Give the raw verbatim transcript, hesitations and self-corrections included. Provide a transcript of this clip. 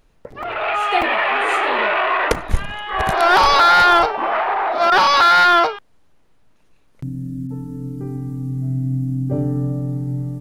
Stay there. Stay there.